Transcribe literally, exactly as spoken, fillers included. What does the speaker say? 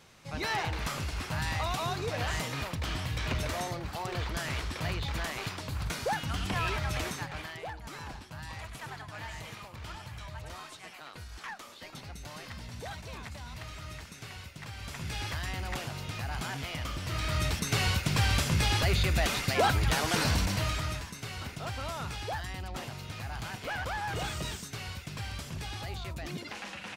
Yeah! Nine. Five. Oh, oh yeah! Nine. The rolling point is nine. Place nine. Six to point. Nine a winner. Got a hot hand. Place your bets, ladies and gentlemen. Uh-huh. Nine a winner. Got a hot hand. Place your bets.